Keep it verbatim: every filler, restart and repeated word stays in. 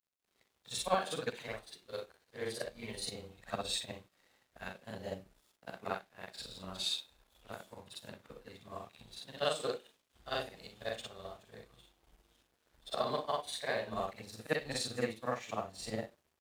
Despite sort of the chaotic look, there is that unity in the colour scheme, uh, and then that black acts as a nice platform to then put these markings. And it does look, I think, even better on the large vehicles. So I'm not upscaling markings. The thickness of these brush lines here